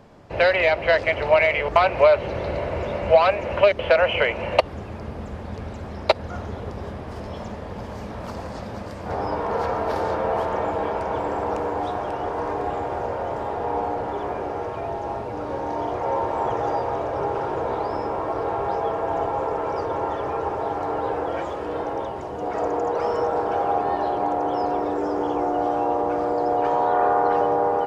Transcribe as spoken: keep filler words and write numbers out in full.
thirty, Amtrak engine one eighty-one, west one, clear Center Street.